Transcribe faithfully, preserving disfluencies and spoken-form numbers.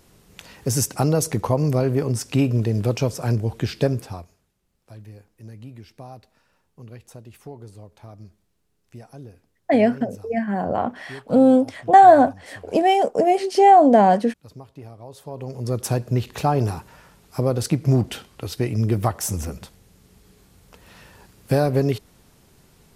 Es ist anders gekommen, weil wir uns gegen den Wirtschaftseinbruch gestemmt haben, weil wir Energie gespart und rechtzeitig vorgesorgt haben. Wir alle。也很厉害了，嗯，那因为因为是这样的，就是 Das macht die Herausforderung unserer Zeit nicht kleiner, aber das gibt Mut, dass wir ihnen gewachsen sind. Wer, wenn nicht